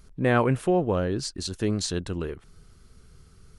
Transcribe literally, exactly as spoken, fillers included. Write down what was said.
Now, in four ways is a thing said to live.